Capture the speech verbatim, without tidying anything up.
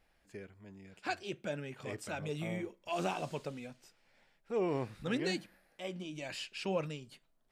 Tér, mennyiért? Hát éppen még hat számjegyű az állapota miatt. Oh, Na mindegy, egy négyes, sor négy.